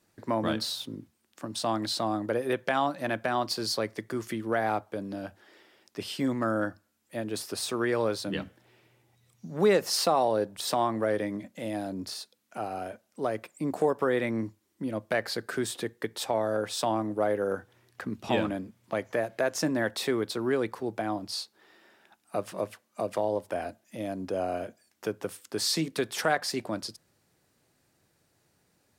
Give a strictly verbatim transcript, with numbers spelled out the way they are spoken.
moments right. from song to song, but it, it balance and it balances like the goofy rap and the the humor and just the surrealism yeah. with solid songwriting and uh, like incorporating, you know, Beck's acoustic guitar songwriter component yeah. like that. That's in there too. It's a really cool balance of of of all of that, and uh, the the the, se- the track sequence.